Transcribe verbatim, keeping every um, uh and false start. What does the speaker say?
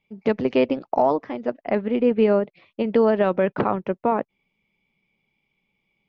duplicating all kinds of everyday wear into a rubber counterpart.